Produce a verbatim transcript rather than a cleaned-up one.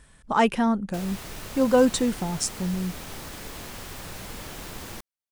I can't go. You'll go too fast for me.